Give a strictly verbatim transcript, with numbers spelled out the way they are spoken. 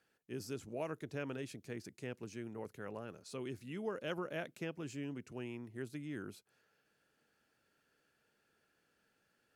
is this water contamination case at Camp Lejeune, North Carolina. So if you were ever at Camp Lejeune between, here's the years,